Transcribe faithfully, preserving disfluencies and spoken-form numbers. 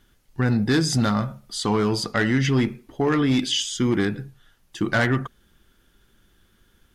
Rendizna soils are usually poorly suited to agriculture.